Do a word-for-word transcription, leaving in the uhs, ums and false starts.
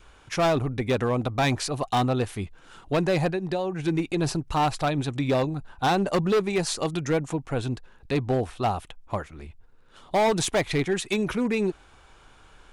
Childhood together on the banks of Anna Liffey, when they had indulged in the innocent pastimes of the young, and, oblivious of the dreadful present, they both laughed heartily. All the spectators, including